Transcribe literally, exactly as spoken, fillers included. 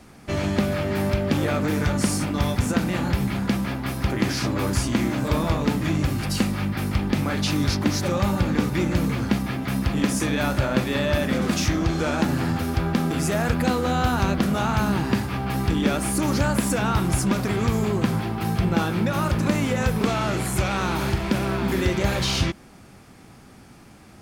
Я вырос, но взамен пришлось его убить. Мальчишку, что любил и свято верил в чудо. И в зеркало окна я с ужасом смотрю на мертвые глаза, глядящие